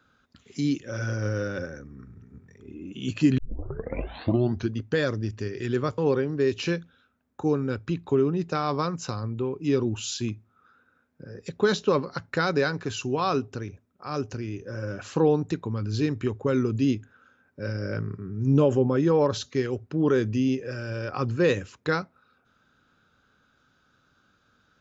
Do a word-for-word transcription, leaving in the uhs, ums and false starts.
i, eh, i, il fronte di perdite elevatore invece con piccole unità avanzando i russi, eh, e questo accade anche su altri, altri eh, fronti, come ad esempio quello di eh, Novomayorsk oppure di eh, Advevka,